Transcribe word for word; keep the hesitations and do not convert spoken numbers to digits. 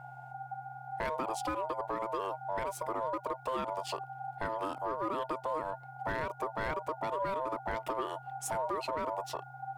அந்த ரெஸ்டாரண்ட்டுக்கு போனது மனசுக்கு ரொம்ப திருப்தியா இருந்துச்சு. அங்க ஒவ்வொரு ஐட்டத்தையும் பார்த்து பார்த்து பரிமாறினதை பார்க்கவே சந்தோஷமா இருந்துச்சு.